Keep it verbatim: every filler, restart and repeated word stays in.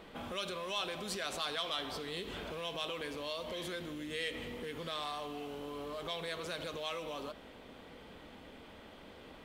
အဲ့တော့ကျွန်တော်တို့ကလည်းသူ့ဆရာစာရောက်လာပြီဆိုရင်ကျွန်တော်တို့ဘာလုပ်လဲဆိုတော့သုံးဆွဲသူရဲ့ခုနဟိုအကောင့်တွေကပတ်စံဖြတ်သွားတော့ပါဆို